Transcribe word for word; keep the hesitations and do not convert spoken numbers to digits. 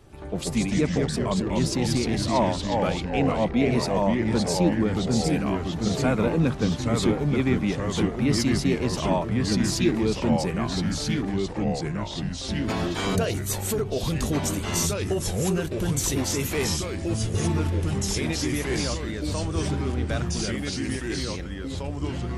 of stuur die e-pos aan E C C S A by n a b s a punt c o punt z a. Vir verdere inligting besoek w w w punt b c c s a punt c o punt z a. Tyd vir oggendgodsdiens op honderd punt ses F M. Op honderd punt ses F M. Saam met ons oor die bergpoeder.